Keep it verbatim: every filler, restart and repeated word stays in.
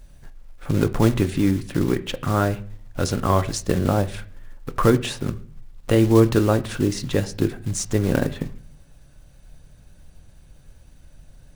from the point of view through which I, as an artist in life, approach them, they were delightfully suggestive and stimulating.